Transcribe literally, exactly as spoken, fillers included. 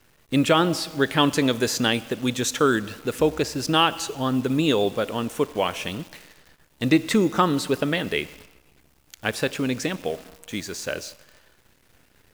In John's recounting of this night that we just heard, the focus is not on the meal, but on foot washing, and it too comes with a mandate. I've set you an example, Jesus says.